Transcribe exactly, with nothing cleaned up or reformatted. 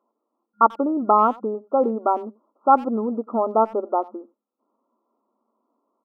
ਆਪਣੀ ਬਾਂਹ 'ਤੇ ਘੜੀ ਬੰਨ੍ਹ ਸਭ ਨੂੰ ਦਿਖਾਉਂਦਾ ਫਿਰਦਾ ਸੀ।